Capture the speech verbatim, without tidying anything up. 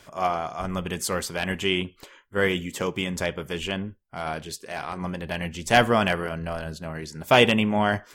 uh, unlimited source of energy, very utopian type of vision, uh, just unlimited energy to everyone. Everyone knows no reason to fight anymore.